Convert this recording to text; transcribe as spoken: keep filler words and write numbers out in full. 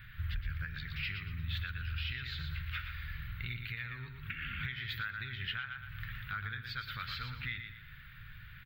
o secretário executivo do Ministério da Justiça, e quero registrar desde já a grande satisfação que